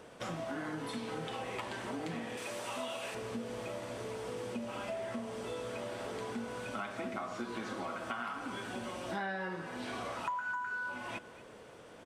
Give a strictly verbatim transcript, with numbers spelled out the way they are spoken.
I think I'll sit this one out. Um.